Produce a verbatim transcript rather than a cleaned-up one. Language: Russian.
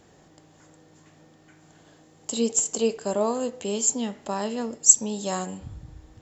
тридцать три коровы песня павел смеян